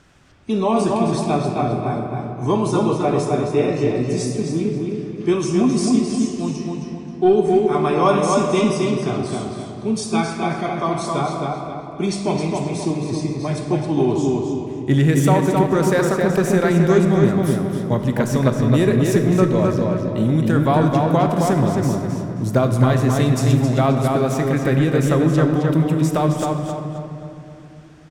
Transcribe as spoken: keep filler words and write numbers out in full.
E nós aqui do Estado do Paraná vamos adotar a estratégia de distribuir pelos municípios onde houve a maior incidência em casos, com destaque para a capital do Estado, principalmente por ser o município mais populoso. Ele ressalta que o processo acontecerá em dois momentos, com a aplicação da primeira e segunda dose, em um intervalo de quatro semanas. Os dados mais recentes divulgados pela Secretaria da Saúde apontam que o Estado